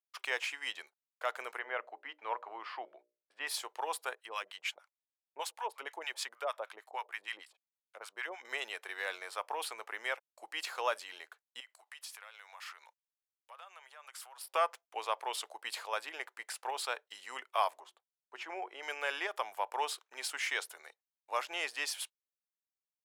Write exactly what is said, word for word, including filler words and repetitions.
очевиден, как и, например, купить норковую шубу. Здесь все просто и логично. Но спрос далеко не всегда так легко определить. Разберем менее тривиальные запросы, например, купить холодильник и купить стиральную машину. По данным Яндекс.Вордстат, по запросу купить холодильник пик спроса июль-август. Почему именно летом, вопрос несущественный. Важнее здесь